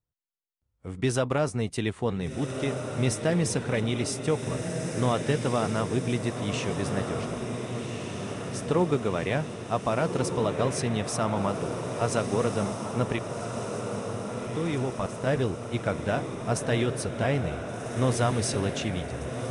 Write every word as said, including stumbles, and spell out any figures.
В безобразной телефонной будке местами сохранились стекла, но от этого она выглядит еще безнадежнее. Строго говоря, аппарат располагался не в самом аду, а за городом напрямую. Кто его поставил и когда, остается тайной, но замысел очевиден.